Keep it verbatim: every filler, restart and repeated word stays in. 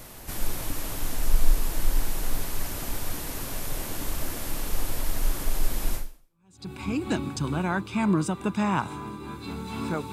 To pay them to let our cameras up the path.